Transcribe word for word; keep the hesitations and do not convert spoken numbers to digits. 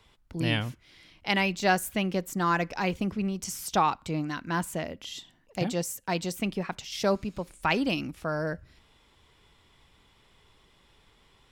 believe. Yeah. And I just think it's not, a, I think we need to stop doing that message. Yeah. I just, I just think you have to show people fighting for